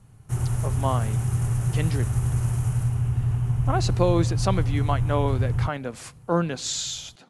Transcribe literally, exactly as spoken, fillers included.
of my kindred. And I suppose that some of you might know that kind of earnest